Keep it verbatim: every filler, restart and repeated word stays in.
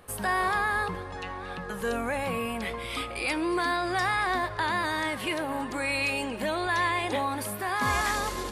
Stop the rain in my life. You bring the light. Wanna stop